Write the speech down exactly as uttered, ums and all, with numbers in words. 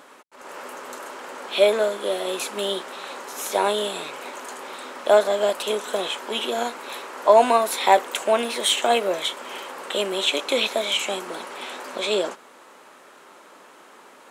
Hello guys, me, Cyan. Guys, I got two crush. We got almost have twenty subscribers. Okay, make sure to hit that subscribe button. We'll see you.